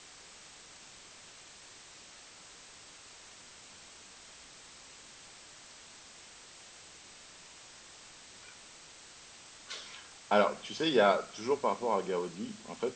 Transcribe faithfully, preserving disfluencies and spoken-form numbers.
Alors, tu sais, il y a toujours par rapport à Gaudi, en fait,